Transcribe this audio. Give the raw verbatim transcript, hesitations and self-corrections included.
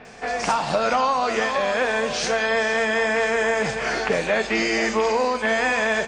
صحرای عشق دل دیوونه